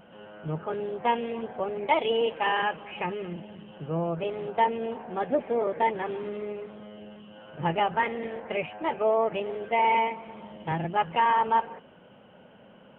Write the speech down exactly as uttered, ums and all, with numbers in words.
मुकुन्दं पुण्डरीकाक्षं गोविन्दं मधुसूदनं भगवन् कृष्ण गोविन्द सर्वकाम